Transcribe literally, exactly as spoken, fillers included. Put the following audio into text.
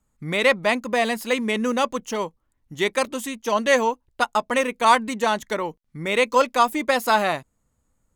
ਮੇਰੇ bank balance ਲਈ ਮੈਨੂੰ ਨਾ ਪੁੱਛੋ। ਜੇਕਰ ਤੁਸੀਂ ਚਾਹੁੰਦੇ ਹੋ ਤਾਂ ਆਪਣੇ ਰਿਕਾਰਡ ਦੀ ਜਾਂਚ ਕਰੋ। ਮੇਰੇ ਕੋਲ ਕਾਫ਼ੀ ਪੈਸਾ ਹੈ।